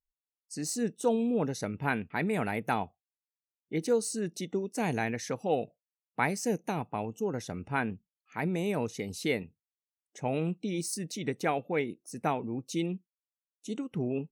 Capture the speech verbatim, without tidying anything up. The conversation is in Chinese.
只是终末的审判还没有来到，也就是基督再来的时候，白色大宝座的审判还没有显现。从第一世纪的教会直到如今，基督徒